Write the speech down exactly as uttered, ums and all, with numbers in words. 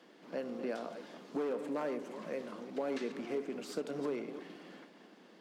and their way of life and why they behave in a certain way.